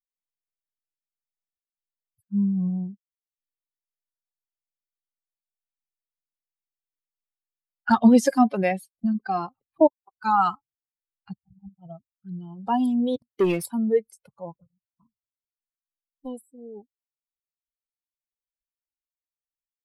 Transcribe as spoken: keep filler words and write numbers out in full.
うーん。あ、美味しかったです。なんか、フォーとか、あとなんだろう、あの、バインミーっていうサンドイッチとかわかりますか？そうそう。